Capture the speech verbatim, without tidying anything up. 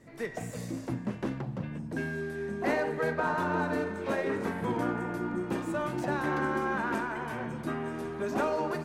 This. Everybody plays the fool sometimes. There's no